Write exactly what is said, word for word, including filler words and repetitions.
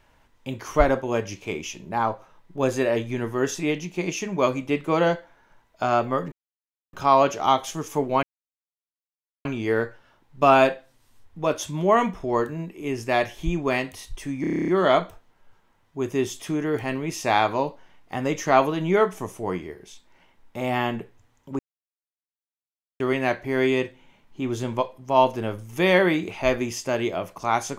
incredible education. Now, was it a university education? Well, he did go to uh, Merton College, Oxford for one year, but what's more important is that he went to Europe with his tutor, Henry Saville, and they traveled in Europe for four years. And we, during that period, he was involved in a very heavy study of classical